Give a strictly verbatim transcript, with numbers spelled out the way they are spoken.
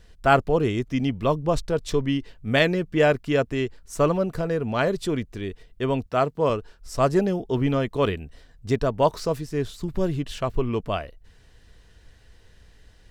তারপরে তিনি ব্লকবাস্টার ছবি ম্যায়নে প্যার কিয়াতে সলমন খানের মায়ের চরিত্রে এবং তারপর সাজনেও অভিনয় করেন, যেটা বক্স অফিসে সুপারহিট সাফল্য পায়।